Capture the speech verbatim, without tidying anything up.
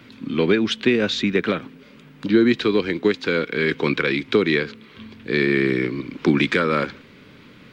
¿Lo ve usted así de claro? Yo he visto dos encuestas eh, contradictorias eh, publicadas